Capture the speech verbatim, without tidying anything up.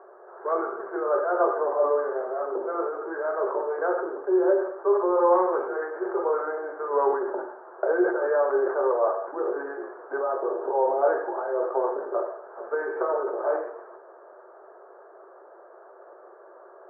waa la isku jiray aqalka waxaa loo yaqaanaa amisada dadweyne aqalka odayaasha iska yahay dad badan waan la sheegay inta badan inta waaweyn ayaga ayaa laydinka rabaa wixii dhibaato soomaali ku ayaa qabanaysa hadday shacbi tahay